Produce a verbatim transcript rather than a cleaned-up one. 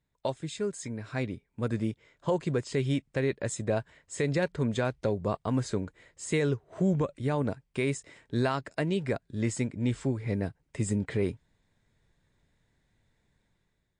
ꯑꯣꯐꯤꯁꯤꯌꯦꯜꯁꯤꯡꯅ ꯍꯥꯏꯔꯤ ꯃꯗꯨꯗꯤ ꯍꯧꯈꯤꯕ ꯆꯍꯤ ꯇꯔꯦꯠ ꯑꯁꯤꯗ ꯁꯦꯟꯖꯥ-ꯊꯨꯝꯖꯥ ꯇꯧꯕ ꯑꯃꯁꯨꯡ ꯁꯦꯜ ꯍꯨꯕ ꯌꯥꯎꯅ ꯀꯦꯁ ꯂꯥꯈ ꯑꯅꯤꯒ ꯂꯤꯁꯤꯡ ꯅꯤꯐꯨ ꯍꯦꯟꯅ ꯊꯤꯖꯤꯟꯈ꯭ꯔꯦ꯫